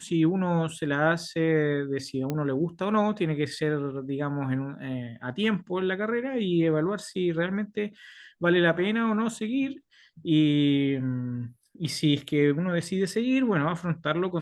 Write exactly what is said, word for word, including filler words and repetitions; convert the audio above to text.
si uno se la hace de si a uno le gusta o no, tiene que ser, digamos, en un- eh, a tiempo en la carrera y evaluar si realmente vale la pena o no seguir. Y, mm, y si es que uno decide seguir, bueno, afrontarlo con